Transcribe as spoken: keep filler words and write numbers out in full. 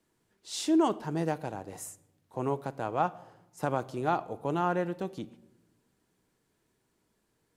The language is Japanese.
主のためだからです。この方は裁きが行われるとき、